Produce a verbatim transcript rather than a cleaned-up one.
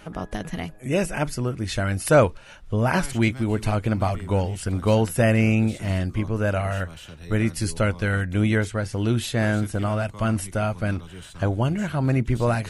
about that today. Yes, absolutely, Sharon. So last week we were talking about goals and goal setting and people that are ready to start their New Year's resolutions and all that fun stuff. And I wonder how many people actually